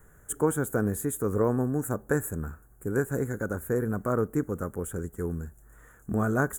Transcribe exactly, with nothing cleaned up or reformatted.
σκόσασταν εσείς στο δρόμο μου θα πέθαινα και δεν θα είχα καταφέρει να πάρω τίποτα από όσα δικαιούμαι. Μου αλλάξατε